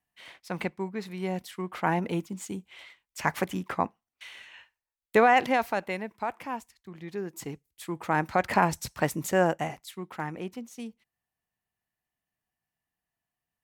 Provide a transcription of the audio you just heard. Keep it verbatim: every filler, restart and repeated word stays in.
som kan bookes via True Crime Agency. Tak fordi I kom. Det var alt her for denne podcast. Du lyttede til True Crime Podcast, præsenteret af True Crime Agency.